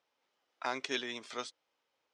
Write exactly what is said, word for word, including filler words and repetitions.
Anche le infrastrutture